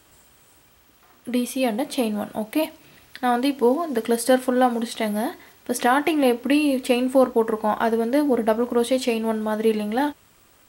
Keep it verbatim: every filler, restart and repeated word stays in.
D C and chain one. Okay, நான் வந்து இப்போ இந்த cluster full-ஆ முடிச்சிட்டேங்க. இப்போ ஸ்டார்டிங்ல எப்படி chain four போட்டுருக்கோம் அது வந்து ஒரு double crochet chain one மாதிரி இல்லைங்களா